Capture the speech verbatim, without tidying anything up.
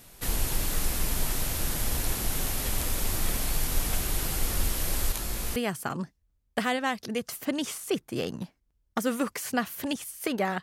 Resan. Det här är verkligen det är ett fnissigt gäng. Alltså vuxna, fnissiga